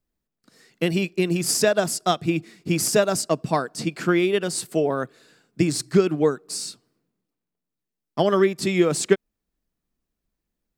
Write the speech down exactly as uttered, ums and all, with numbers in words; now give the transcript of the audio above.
And he and he set us up. He, he set us apart. He created us for these good works. I want to read to you a scripture.